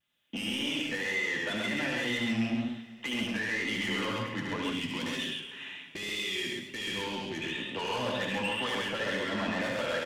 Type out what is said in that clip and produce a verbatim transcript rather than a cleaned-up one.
Y eh, también hay un tinte ideológico y político en eso. Eh, pero pues todos hacemos fuerza de alguna manera para